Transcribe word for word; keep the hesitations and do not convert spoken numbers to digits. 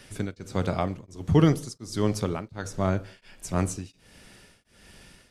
Findet jetzt heute Abend unsere Podiumsdiskussion zur Landtagswahl zwanzig